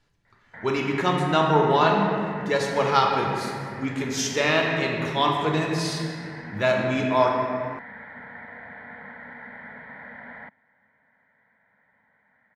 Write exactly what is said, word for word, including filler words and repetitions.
When he becomes number one, guess what happens? We can stand in confidence that we are